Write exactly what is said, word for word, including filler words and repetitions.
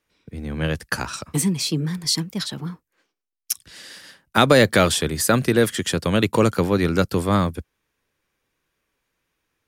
והיא אומרת ככה. איזה נשימה, נשמתי עכשיו, וואו. אבא יקר שלי, שמתי לב כשאתה אומר לי כל הכבוד ילדה טובה,